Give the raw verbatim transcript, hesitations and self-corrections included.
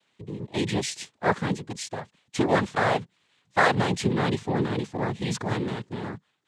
Agents, all kinds of good stuff. two one five, five nine two, nine four nine four. Here's Glenn Mack now.